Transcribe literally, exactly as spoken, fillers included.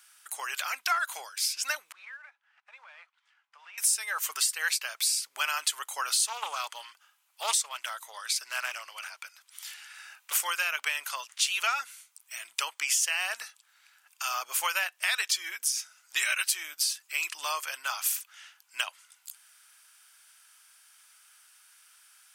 recorded on Dark Horse. Isn't that weird? Anyway, the lead singer for the Stairsteps went on to record a solo album also on Dark Horse, and then I don't know what happened. Before that, a band called Jiva and Don't Be Sad. Uh, before that, Attitudes. The Attitudes. Ain't Love Enough. No.